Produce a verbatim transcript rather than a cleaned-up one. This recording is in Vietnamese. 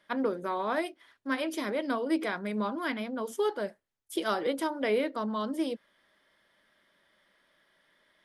Ăn đổi gói. Mà em chả biết nấu gì cả. Mấy món ngoài này em nấu suốt rồi. Chị ở bên trong đấy có món gì?